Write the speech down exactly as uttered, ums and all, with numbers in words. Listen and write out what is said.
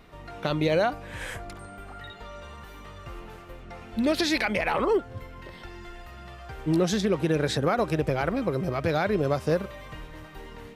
¿Cambiará? No sé si cambiará o no. No sé si lo quiere reservar o quiere pegarme, porque me va a pegar y me va a hacer